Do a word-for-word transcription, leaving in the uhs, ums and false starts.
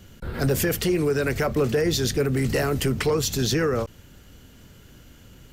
And the fifteen within a couple of days is going to be down to close to zero.